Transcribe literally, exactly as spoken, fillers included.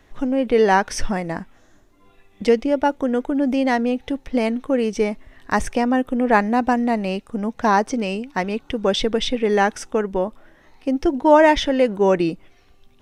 কখনোই রিল্যাক্স হয় না। যদিও বা কোনো কোনো দিন আমি একটু প্ল্যান করি যে আজকে আমার কোনো রান্না বান্না নেই, কোনো কাজ নেই, আমি একটু বসে বসে রিল্যাক্স করব, কিন্তু গড় আসলে গড়ই।